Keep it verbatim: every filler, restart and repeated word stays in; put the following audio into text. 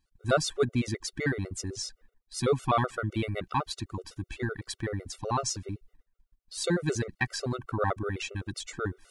Thus would these experiences, so far from being an obstacle to the pure experience philosophy, serve as an excellent corroboration of its truth.